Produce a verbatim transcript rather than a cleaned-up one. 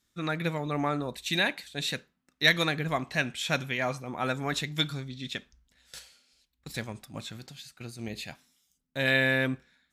nagrywał normalny odcinek, w sensie ja go nagrywam ten przed wyjazdem, ale w momencie jak wy go widzicie, po co ja wam tłumaczę, wy to wszystko rozumiecie. Ym,